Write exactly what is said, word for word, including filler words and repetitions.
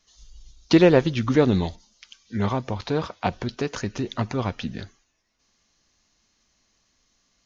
Quel est l'avis du Gouvernement ? Le rapporteur a peut-être été un peu rapide.